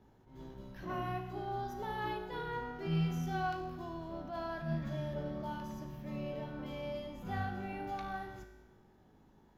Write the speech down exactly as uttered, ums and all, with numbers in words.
Carpools might not be so cool, but a little loss of freedom is everyone's